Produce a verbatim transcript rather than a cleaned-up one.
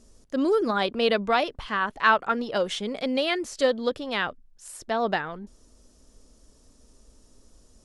The moonlight made a bright path out on the ocean, and Nan stood looking out, spellbound.